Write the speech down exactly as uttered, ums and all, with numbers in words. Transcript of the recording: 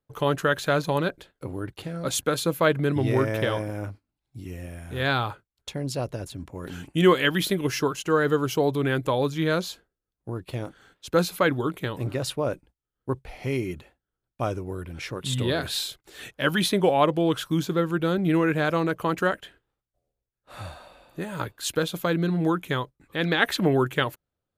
contracts has on it? A word count? A specified minimum yeah, word count. Yeah. Yeah. Turns out that's important. You know, every single short story I've ever sold to an anthology has? Word count. Specified word count. And guess what? We're paid by the word in short stories. Yes. Every single Audible exclusive I've ever done, you know what it had on that contract? Yeah, specified minimum word count and maximum word count.